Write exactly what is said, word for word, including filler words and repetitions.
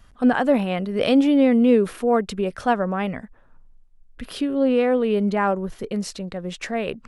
On the other hand, the engineer knew Ford to be a clever miner, peculiarly endowed with the instinct of his trade.